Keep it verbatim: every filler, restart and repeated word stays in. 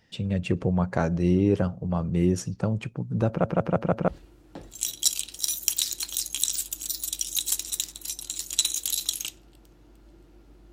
Tinha, tipo, uma cadeira, uma mesa. Então, tipo, dá pra, pra, pra, pra, pra.